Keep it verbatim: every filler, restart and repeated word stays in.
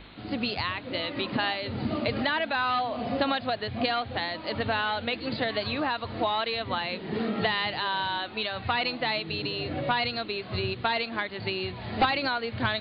To be active, because it's not about so much what the scale says, it's about making sure that you have a quality of life that, uh, you know, fighting diabetes, fighting obesity, fighting heart disease, fighting all these chronic